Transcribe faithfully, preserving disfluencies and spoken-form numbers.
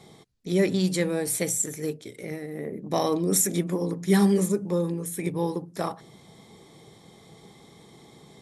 Ya iyice böyle sessizlik e, bağımlısı gibi olup, yalnızlık bağımlısı gibi olup da